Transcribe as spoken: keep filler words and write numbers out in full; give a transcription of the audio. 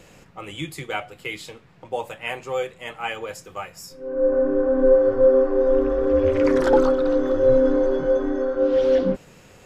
on the YouTube application on both an Android and iOS device.